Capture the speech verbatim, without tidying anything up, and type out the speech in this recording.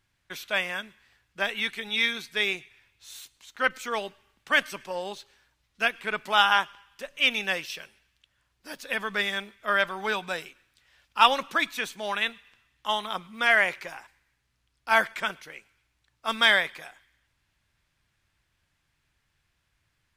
understand that you can use the scriptural principles that could apply to any nation that's ever been or ever will be. I want to preach this morning on America, our country, America.